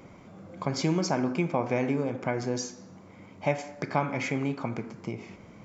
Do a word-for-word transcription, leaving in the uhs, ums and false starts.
consumers are looking for value and prices have become extremely competitive